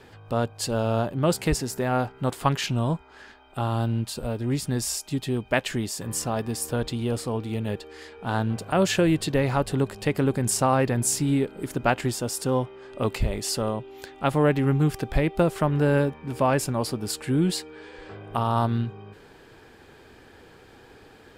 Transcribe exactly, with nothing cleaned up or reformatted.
but uh, in most cases they are not functional, and uh, the reason is due to batteries inside this thirty years old unit. And I will show you today how to look, take a look inside and see if the batteries are still okay. So I've already removed the paper from the device and also the screws. Um,